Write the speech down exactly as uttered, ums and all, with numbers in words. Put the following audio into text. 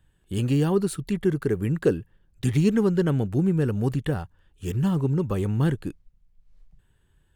எங்கேயாவது சுத்திட்டு இருக்குற விண்கல் திடீர்னு வந்து நம்ம பூமி மேல மோதிட்டா என்ன ஆகும்னு பயமா இருக்கு.